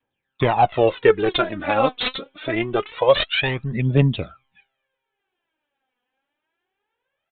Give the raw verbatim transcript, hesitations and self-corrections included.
Der Abwurf der Blätter im Herbst verhindert Frostschäden im Winter.